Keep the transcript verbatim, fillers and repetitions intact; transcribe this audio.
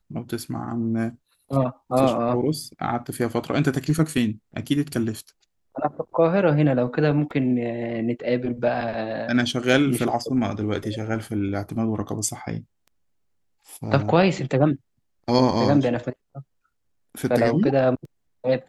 لو تسمع عن اه اه مستشفى اه حورس، قعدت فيها فترة. انت تكليفك فين؟ اكيد اتكلفت. انا في القاهرة هنا، لو كده ممكن آه، نتقابل بقى انا شغال في نشوف. العاصمة دلوقتي، شغال في الاعتماد والرقابة الصحية. ف طب كويس، انت جنبي، اه انت اه جنبي انا في، في فلو التجمع. كده